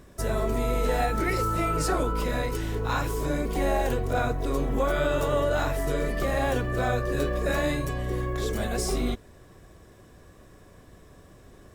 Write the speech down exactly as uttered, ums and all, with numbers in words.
Tell me everything's okay. I forget about the world, I forget about the pain. 'Cause when I see